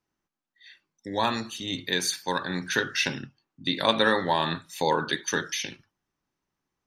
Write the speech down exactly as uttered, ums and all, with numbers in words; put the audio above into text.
One key is for encryption, the other one for decryption.